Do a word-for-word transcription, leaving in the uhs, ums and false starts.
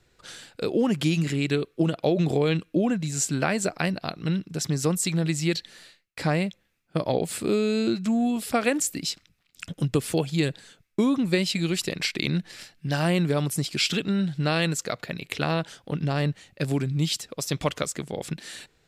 Ohne Gegenrede, ohne Augenrollen, ohne dieses leise Einatmen, das mir sonst signalisiert, Kai, hör auf, äh, du verrennst dich. Und bevor hier irgendwelche Gerüchte entstehen, nein, wir haben uns nicht gestritten, nein, es gab kein Eklat und nein, er wurde nicht aus dem Podcast geworfen.